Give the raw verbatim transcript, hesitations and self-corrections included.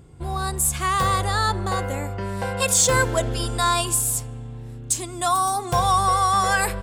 Once had a mother, it sure would be nice to know more.